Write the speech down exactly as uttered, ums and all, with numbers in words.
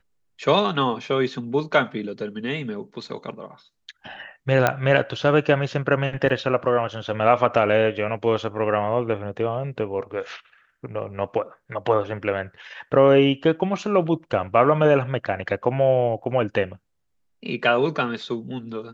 Yo no, yo hice un bootcamp y lo terminé y me puse a buscar trabajo. Mira, mira, tú sabes que a mí siempre me interesa la programación, se me da fatal, ¿eh? Yo no puedo ser programador definitivamente porque no, no puedo, no puedo simplemente. Pero ¿y qué, cómo son los bootcamp? Háblame de las mecánicas, ¿cómo, cómo el tema? Y cada bootcamp es su mundo.